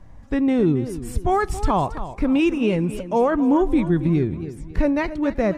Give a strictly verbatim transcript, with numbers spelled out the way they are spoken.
the news, sports talk, comedians, or movie reviews. Connect with that